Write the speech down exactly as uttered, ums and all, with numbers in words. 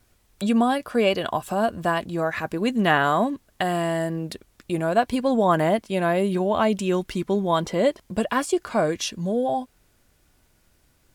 You might create an offer that you're happy with now and you know that people want it, you know, your ideal people want it. But as you coach, more